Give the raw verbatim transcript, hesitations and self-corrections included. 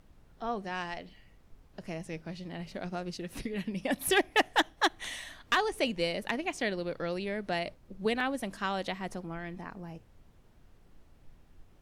Oh, God. Okay, that's a good question. And I sure I probably should have figured out an answer. I would say this. I think I started a little bit earlier, but when I was in college, I had to learn that, like,